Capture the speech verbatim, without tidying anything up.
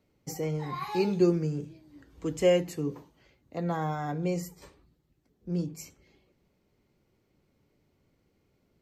Saying indomie, potato, and uh, minced meat.